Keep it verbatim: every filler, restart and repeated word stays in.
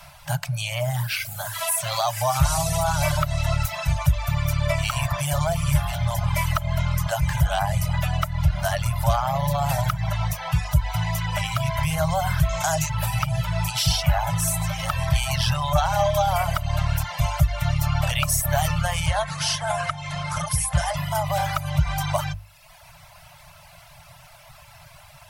так нежно целовала, и белое вино до края наливала, и пела о любви и счастье ей желала. Кристальная душа хрустального